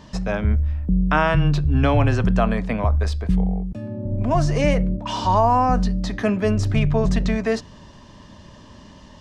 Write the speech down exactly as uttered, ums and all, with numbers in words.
them, and no one has ever done anything like this before. Was it hard to convince people to do this?